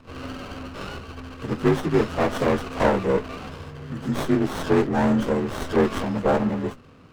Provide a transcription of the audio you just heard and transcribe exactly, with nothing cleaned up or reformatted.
It appears to be a top-sized power boat. You can see the straight lines of the strokes on the bottom of the